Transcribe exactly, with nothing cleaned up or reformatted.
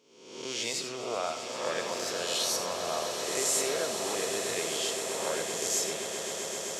Urgência jugular. Olha a contração anal. Terceira agulha, B três. Olha a B cinco.